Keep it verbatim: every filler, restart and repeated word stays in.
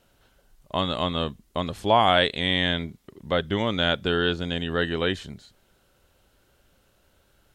on the on the on the fly, and by doing that, there isn't any regulations.